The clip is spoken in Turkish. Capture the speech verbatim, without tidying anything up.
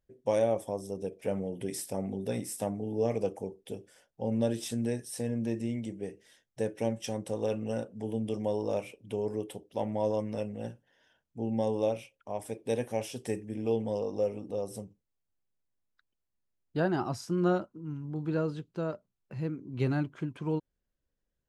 Bayağı fazla deprem oldu İstanbul'da. İstanbullular da korktu. Onlar için de senin dediğin gibi deprem çantalarını bulundurmalılar. Doğru toplanma alanlarını bulmalılar. Afetlere karşı tedbirli olmaları lazım. Yani aslında m, bu birazcık da hem genel kültür